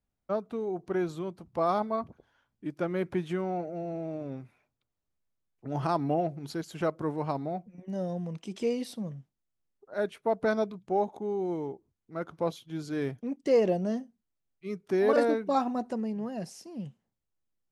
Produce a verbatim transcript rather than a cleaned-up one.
Tanto o presunto Parma e também pedi um, um, um Ramon. Não sei se tu já provou Ramon. Não, mano. Que que é isso, mano? É tipo a perna do porco, como é que eu posso dizer? Inteira, né? Mas no Inteira. Parma também não é assim?